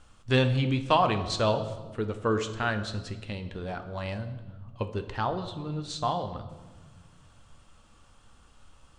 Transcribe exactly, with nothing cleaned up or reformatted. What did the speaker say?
Then he bethought himself, for the first time since he came to that land, of the talisman of Solomon.